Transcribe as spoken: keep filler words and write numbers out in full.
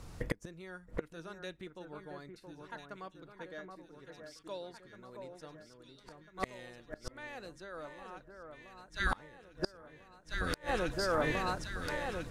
It gets in here, but if there's undead people, we're going to hack them up with pickaxes, get some skulls, because I know we need some. And man, is there a lot? Man, is there a lot? Man, is there a lot?